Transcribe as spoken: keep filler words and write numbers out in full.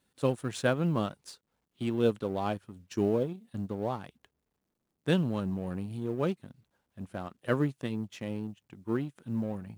So for seven months, he lived a life of joy and delight. Then one morning he awakened and found everything changed to grief and mourning.